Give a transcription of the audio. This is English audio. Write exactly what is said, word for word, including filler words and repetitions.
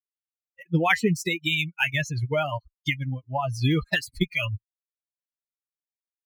the Washington State game, I guess, as well, given what Wazoo has become.